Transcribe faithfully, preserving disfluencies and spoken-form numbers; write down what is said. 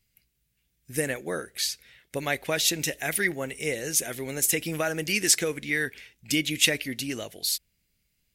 then it works. But my question to everyone is, everyone that's taking vitamin D this COVID year, did you check your D levels?